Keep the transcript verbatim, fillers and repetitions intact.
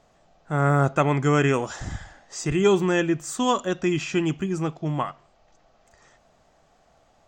А, там он говорил: серьезное лицо — это еще не признак ума.